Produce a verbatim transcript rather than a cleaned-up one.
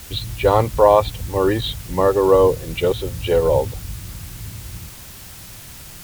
John Frost, Maurice Margarot, and Joseph Géraud.